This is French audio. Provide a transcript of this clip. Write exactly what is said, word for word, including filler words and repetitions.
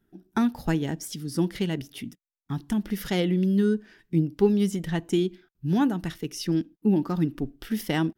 incroyable si vous en créez l'habitude. Un teint plus frais et lumineux, une peau mieux hydratée, moins d'imperfections ou encore une peau plus ferme